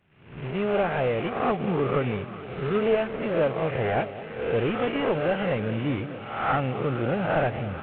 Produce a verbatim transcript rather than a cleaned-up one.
जिउरा आयारि फावखुंगुरफोरनि जुलियास सिजार फावथाया ओरैबायदि रंजाहोनायमोन दि आं उन्दुनो ओंखाराखैमोन।